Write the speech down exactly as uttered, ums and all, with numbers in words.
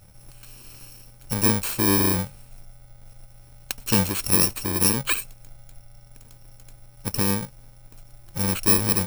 And then for change of color to red, okay, and let's go ahead and